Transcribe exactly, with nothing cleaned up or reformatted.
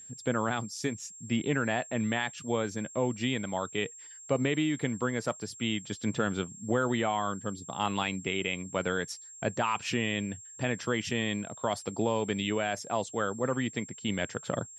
It's been around since the internet, and Match was an O G in the market. But maybe you can bring us up to speed just in terms of where we are in terms of online dating, whether it's adoption, penetration across the globe in the U S, elsewhere, whatever you think the key metrics are.